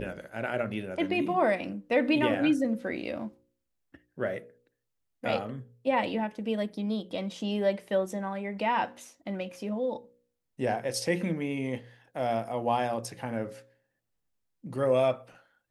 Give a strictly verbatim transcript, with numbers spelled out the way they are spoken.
Never. I, I don't need another. It'd be me. boring. There'd be no yeah. reason for you. Right. Right. Um, yeah, you have to be like unique, and she like fills in all your gaps and makes you whole. Yeah, it's taking me uh, a while to kind of grow up